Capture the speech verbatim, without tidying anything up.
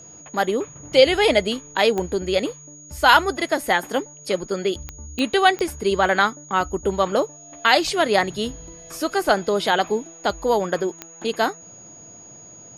మరియు తెలివైనది అయి ఉంటుంది అని సాముద్రిక శాస్త్రం చెబుతుంది. ఇటువంటి స్త్రీ వలన ఆ కుటుంబంలో ఐశ్వర్యానికి, సుఖ సంతోషాలకు తక్కువ ఉండదు. ఇక